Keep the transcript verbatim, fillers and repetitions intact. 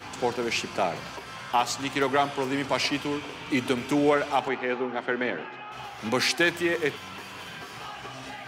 sporteve shqiptare. Asnjë kilogram prodhimi pashitur i dëmtuar apo i hedhur nga fermerët. Mbështetje e